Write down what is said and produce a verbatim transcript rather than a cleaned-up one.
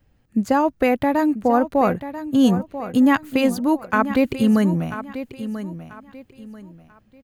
ᱡᱟᱣ ᱯᱮ ᱴᱟᱲᱟᱝ ᱯᱚᱨ ᱯᱚᱨ ᱤᱧ ᱤᱧᱟᱹᱜ ᱯᱷᱮᱥᱵᱩᱠ ᱟᱯᱰᱮᱴ ᱤᱢᱟᱹᱧ ᱢᱮ